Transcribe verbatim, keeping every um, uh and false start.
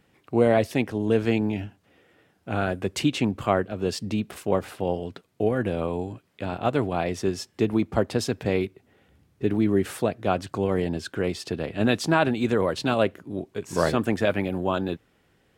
where I think living uh, the teaching part of this deep fourfold ordo uh, otherwise is, did we participate, did we reflect God's glory and His grace today? And it's not an either or. It's not like it's, right. something's happening in one